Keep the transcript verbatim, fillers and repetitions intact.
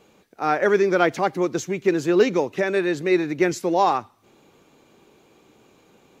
Uh, everything that I talked about this weekend is illegal. Canada has made it against the law.